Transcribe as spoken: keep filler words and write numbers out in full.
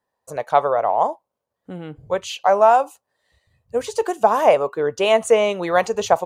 wasn't a cover at all, mm-hmm. which I love. It was just a good vibe. Like, we were dancing. We rented the shuffle